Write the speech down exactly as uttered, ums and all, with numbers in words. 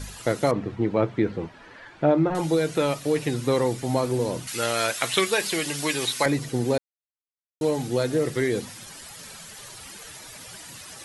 аккаунтов не подписан. Нам бы это очень здорово помогло. Обсуждать сегодня будем с политиком Владимиром. Владимир, привет.